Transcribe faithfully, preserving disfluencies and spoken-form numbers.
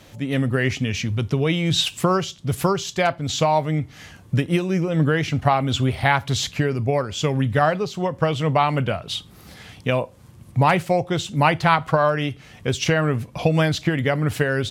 the immigration issue. But the way you first, the first step in solving the illegal immigration problem is we have to secure the border. So regardless of what President Obama does, you know, my focus, my top priority as chairman of Homeland Security Government Affairs